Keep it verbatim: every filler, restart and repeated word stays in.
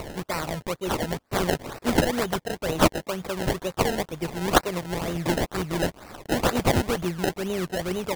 dare un pochino mettendo un premio di protesta contro una situazione che definiscono ormai irriducibile. Un cristianesimo tenuto avvenuto